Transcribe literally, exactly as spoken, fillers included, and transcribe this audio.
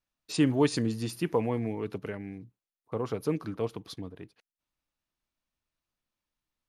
семь восемь из десяти, по-моему, это прям хорошая оценка для того, чтобы посмотреть.